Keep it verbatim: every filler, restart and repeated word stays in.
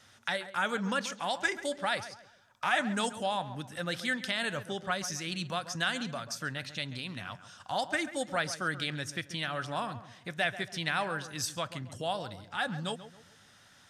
I, I would much, I'll pay full price. I have no qualm with, and like here in Canada, full price is eighty bucks, ninety bucks for a next gen game now. I'll pay full price for a game that's fifteen hours long if that fifteen hours is fucking quality. I have no